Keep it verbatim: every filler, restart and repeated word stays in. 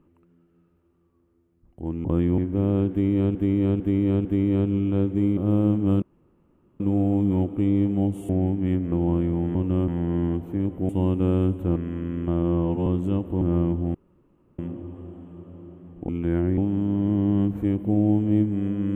وعبادي الذي آمنوا يقيم الصوم وينفق صلاة ما رزقناهم ولينفقوا مما